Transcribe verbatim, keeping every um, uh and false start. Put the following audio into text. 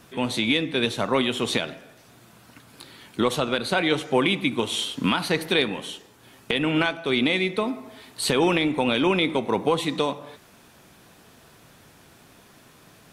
consiguiente desarrollo social. Los adversarios políticos más extremos, en un acto inédito, se unen con el único propósito